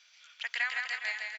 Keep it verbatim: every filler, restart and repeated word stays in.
Программа ТВ.